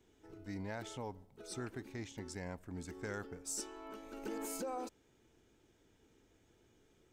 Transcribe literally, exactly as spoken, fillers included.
The National Certification Exam for Music Therapists.